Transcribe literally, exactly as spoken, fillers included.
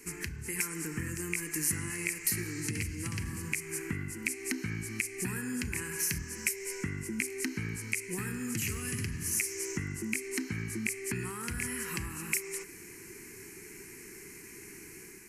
behind the rhythm, a desire to belong. One last, one choice, my heart.